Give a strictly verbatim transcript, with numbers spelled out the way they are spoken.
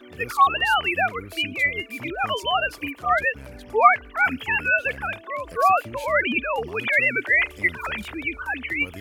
This course will introduce you to the key principles of project management, including planning, execution, monitoring, and coaching.